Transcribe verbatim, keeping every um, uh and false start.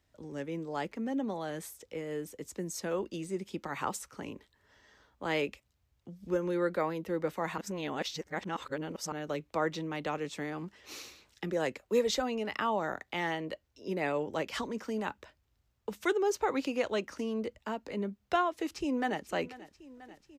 living like a minimalist is it's been so easy to keep our house clean. Like when we were going through before housing, you know, I should like barge in my daughter's room and be like, we have a showing in an hour and, you know, like help me clean up. For the most part, we could get like cleaned up in about fifteen minutes. Like, fifteen minutes.